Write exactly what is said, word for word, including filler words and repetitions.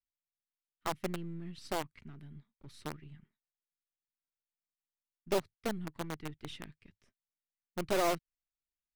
Han förnimmer saknaden och sorgen. Dottern har kommit ut i köket. Hon tar av